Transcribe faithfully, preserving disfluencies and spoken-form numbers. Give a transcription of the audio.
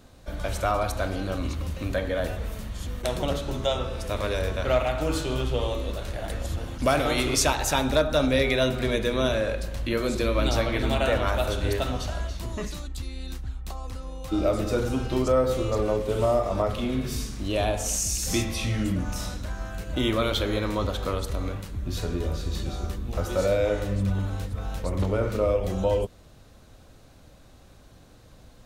Estava bastant in amb un Tanqueray. Està molt escoltat. Està ratlladeta. Però recursos o Tanqueray. Bueno, i s'ha entrat també, que era el primer tema, i jo continuo pensant que és un temazo, tio. A mitjans d'octubre surt el nou tema a Makings. Yes. Betuned. I bueno, se vienen moltes coses també. I seria, sí, sí, sí. Estarem per novembre, algun vol.